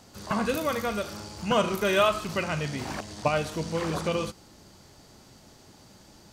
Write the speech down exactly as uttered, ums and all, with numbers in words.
हाँ दे दो पानी का अंदर। मर गया स्टूपिड हनी बी। भाई इसको पुश करो।